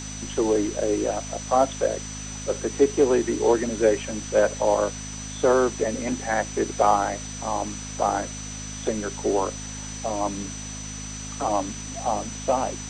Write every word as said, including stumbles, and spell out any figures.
to a, a, a prospect, but particularly the organizations that are served and impacted by um, by Senior Corps um, um, um, sites.